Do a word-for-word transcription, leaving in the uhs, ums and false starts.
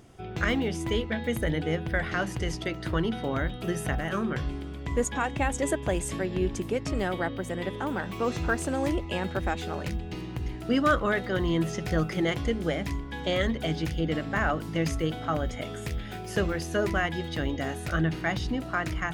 I'm your state representative for House District twenty-four, Lucetta Elmer. This podcast is a place for you to get to know Representative Elmer, both personally and professionally. We want Oregonians to feel connected with and educated about their state politics. So we're so glad you've joined us on a fresh new podcast